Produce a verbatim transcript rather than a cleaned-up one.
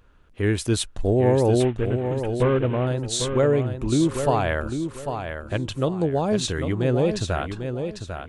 Here's this poor Here's old this poor bird of mine swearing blue fire, blue fire, and none the wiser you may lay to that.